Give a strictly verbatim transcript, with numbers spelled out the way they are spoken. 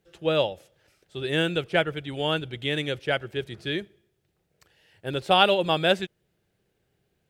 twelve. So the end of chapter fifty-one, the beginning of chapter fifty-two. And the title of my message